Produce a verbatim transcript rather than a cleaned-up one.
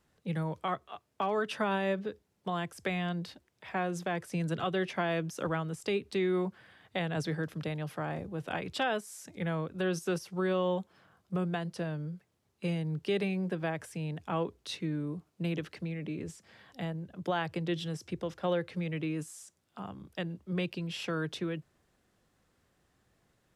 you know, our our tribe, Mille Lacs Band, has vaccines, and other tribes around the state do. And as we heard from Daniel Fry with I H S, you know, there's this real momentum in getting the vaccine out to Native communities and Black, Indigenous, people of color communities, um, and making sure to